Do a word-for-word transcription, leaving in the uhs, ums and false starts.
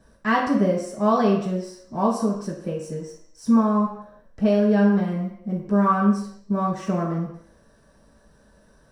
Add to this all ages, all sorts of faces, small, pale young men, and bronzed longshoremen.